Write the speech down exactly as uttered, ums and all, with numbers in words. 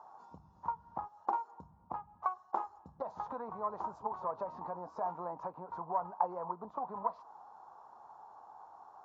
Yes, good evening. I listen to Sportside. Jason Cunningham and Sam Delaney taking it to one a m. We've been talking West...